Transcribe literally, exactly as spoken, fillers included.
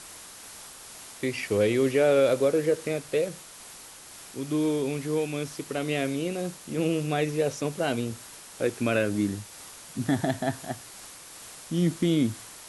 Fechou. Aí eu já, agora eu já tenho até o do um de romance pra minha mina e um mais de ação pra mim. Olha que maravilha. Enfim,